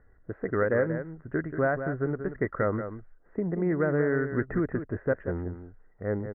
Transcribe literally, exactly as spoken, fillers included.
The cigarette ends, the dirty glasses, and the biscuit crumbs seem to me rather gratuitous deceptions, and